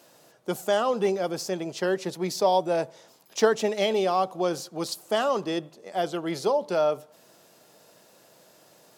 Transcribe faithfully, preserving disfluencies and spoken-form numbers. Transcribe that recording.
The founding of Ascending Church, as we saw, the church in Antioch was, was founded as a result of